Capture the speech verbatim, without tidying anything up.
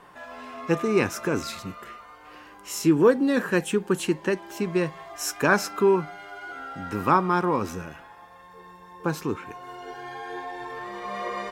Это я, сказочник. Сегодня хочу почитать тебе сказку «Два мороза». Послушай.